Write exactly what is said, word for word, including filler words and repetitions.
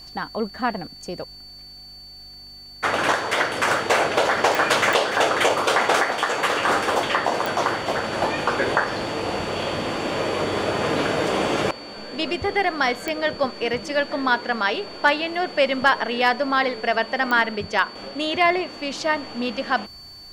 ഉദ്ഘാടനം ചെയ്തു. വിവിധതരം മത്സ്യങ്ങൾക്കും ഇറച്ചികൾക്കും മാത്രമായി പയ്യന്നൂർ പെരുമ്പ റിയാദ് മാളിൽ പ്രവർത്തനമാരംഭിച്ച നീരാളി ഫിഷ് ആൻഡ് മീറ്റ് ഹബ്